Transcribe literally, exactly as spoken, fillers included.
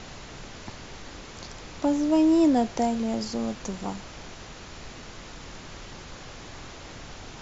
позвони наталья зотова